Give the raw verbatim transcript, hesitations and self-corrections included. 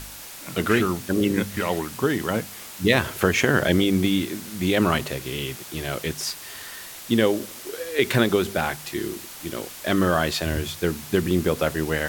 Agree. Sure, I mean, y'all would agree, right? Yeah, for sure. I mean, the the M R I Tech eight, you know, it's, you know, it kind of goes back to, you know, M R I centers. They're they're being built everywhere.